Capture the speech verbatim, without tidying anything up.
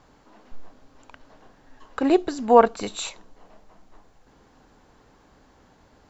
клип с бортич